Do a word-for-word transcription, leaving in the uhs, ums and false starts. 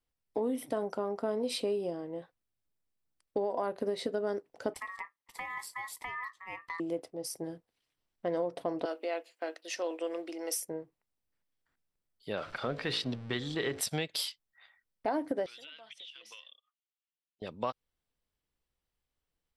O yüzden kanka hani şey yani. O arkadaşı da ben kat iletmesine. Hani ortamda bir erkek arkadaş olduğunu bilmesini. Ya kanka şimdi belli etmek Ya arkadaşlara bahsetmesi. ya